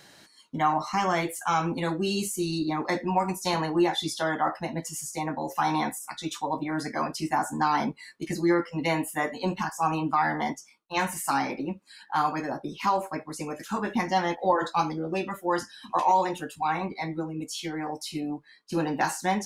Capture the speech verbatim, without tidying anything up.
you know, highlights, um, you know, we see, you know, at Morgan Stanley, we actually started our commitment to sustainable finance actually twelve years ago in two thousand nine, because we were convinced that the impacts on the environment and society, uh, whether that be health, like we're seeing with the COVID pandemic, or on the labor force, are all intertwined and really material to, to an investment.